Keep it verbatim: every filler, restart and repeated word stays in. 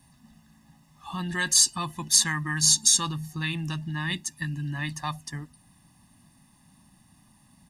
Hundreds of observers saw the flame that night and the night after.